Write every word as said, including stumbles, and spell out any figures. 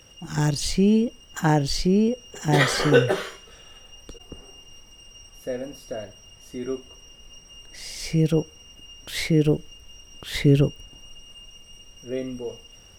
Arshi, Arshi, Arshi. Seventh star, Shiruk. Shiruk, Shiruk, Shiruk. Rainbow.